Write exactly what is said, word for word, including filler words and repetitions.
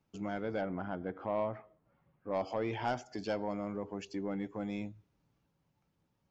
روزمره در محل کار راههایی هست که جوانان را پشتیبانی کنیم؟